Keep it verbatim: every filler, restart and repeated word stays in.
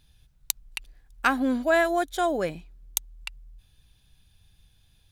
Ahuhɔe wotsɔ wɔe.